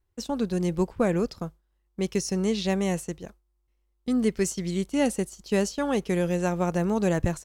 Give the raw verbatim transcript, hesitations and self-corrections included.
l'impression de donner beaucoup à l'autre, mais que ce n'est jamais assez bien. Une des possibilités à cette situation est que le réservoir d'amour de la personne